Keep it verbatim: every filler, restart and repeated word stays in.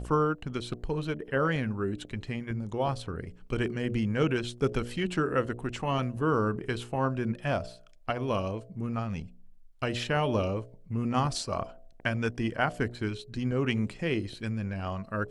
refer to the supposed Aryan roots contained in the glossary, but it may be noticed that the future of the Quechuan verb is formed in S, I love, munani, I shall love, munasa, and that the affixes denoting case in the noun are